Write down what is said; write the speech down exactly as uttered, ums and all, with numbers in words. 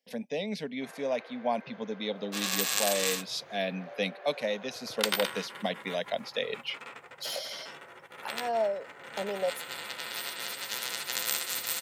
different things, or do you feel like you want people to be able to read your plays and think, okay, this is sort of what this might be like on stage? Uh, I mean, that's